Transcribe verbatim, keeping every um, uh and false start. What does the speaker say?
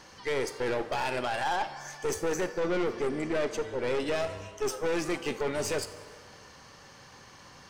¿Qué es? Pero Bárbara, después de todo lo que Emilio ha hecho por ella, después de que conoce a su